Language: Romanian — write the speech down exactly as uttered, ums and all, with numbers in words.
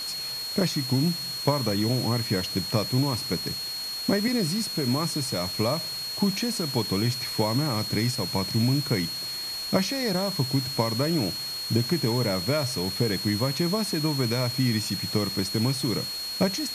Ca și cum Pardaion ar fi așteptat un oaspete. Mai bine zis, pe masă se afla cu ce să potolești foamea a trei sau patru mâncăi. Așa era făcut Pardaion. De câte ori avea să ofere cuiva ceva, se dovedea a fi risipitor peste măsură. Acest